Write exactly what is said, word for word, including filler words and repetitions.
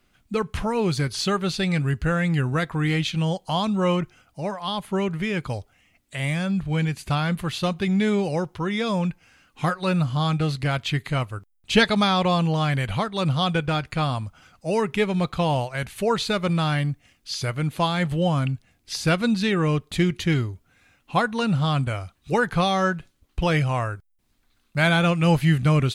They're pros at servicing and repairing your recreational, on-road, or off-road vehicle. And when it's time for something new or pre-owned, Heartland Honda's got you covered. Check them out online at heartland honda dot com or give them a call at four seven nine, seven five one, seven zero two two. Heartland Honda. Work hard, play hard. Man, I don't know if you've noticed,